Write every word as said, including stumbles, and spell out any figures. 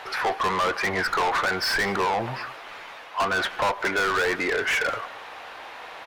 for promoting his girlfriend's singles on his popular radio show.